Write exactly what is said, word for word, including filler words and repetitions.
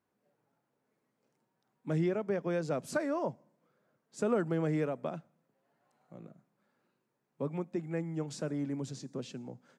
Mahirap eh, Kuya Zap. Sa'yo. Sa Lord, may mahirap ba? Wala. Huwag mong tignan yung sarili mo sa sitwasyon mo.